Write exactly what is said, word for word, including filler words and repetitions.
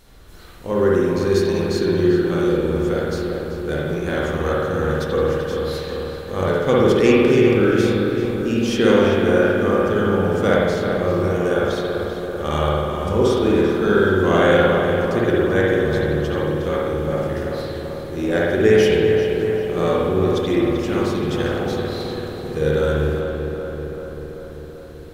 already existing severe uh, effects that we have from our current exposures. Uh, I've published eight papers, each showing that uh, thermal effects of N Fs uh, mostly occur via a particular mechanism, which I'll be talking about here. The activation of Willis-Gates-Johnson channels that I'm